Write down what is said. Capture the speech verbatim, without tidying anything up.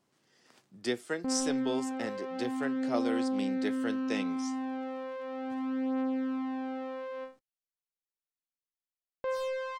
Different symbols and different colors mean different things.